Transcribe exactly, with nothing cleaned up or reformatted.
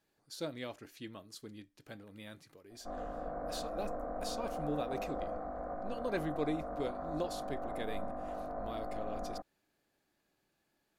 certainly after a few months when you're dependent on the antibodies, aside, that, aside from all that, they kill you. Not, not everybody, but lots of people are getting myocarditis.